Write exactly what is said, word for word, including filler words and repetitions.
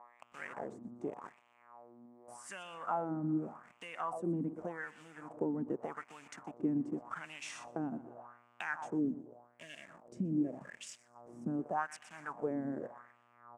Yeah. So um, they also made it clear moving forward that they were going to begin to punish uh, actual uh, team members. So that's kind of where